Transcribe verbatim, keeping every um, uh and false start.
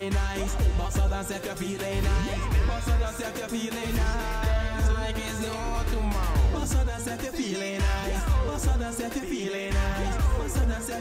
nice, bounce out and set your feeling nice. Bounce out and set your feeling nice, like it's no tomorrow. Bounce out and set your feeling nice. Bounce out and set your feeling nice. Bounce out and set